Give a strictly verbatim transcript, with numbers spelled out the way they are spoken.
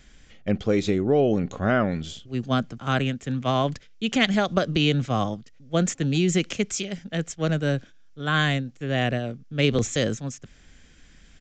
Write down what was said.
and plays a role in Crowns. We want the audience involved. You can't help but be involved. Once the music hits you, that's one of the lines that uh, Mabel says. Once the